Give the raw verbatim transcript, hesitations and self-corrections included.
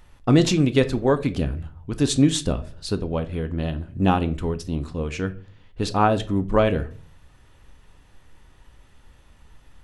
"I'm itching to get to work again, with this new stuff," said the white-haired man, nodding towards the enclosure. His eyes grew brighter.